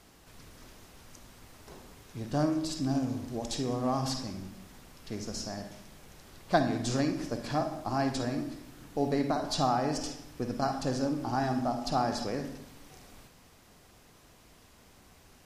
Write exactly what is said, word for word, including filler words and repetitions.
You don't know what you are asking, Jesus said. Can you drink the cup I drink, or be baptized with the baptism I am baptized with?